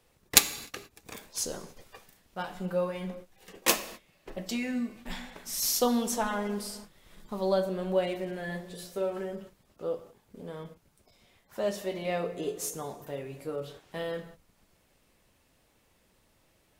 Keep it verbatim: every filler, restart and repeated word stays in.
So that can go in. I do sometimes have a Leatherman wave in there, just thrown in, but you know, first video, it's not very good. Um,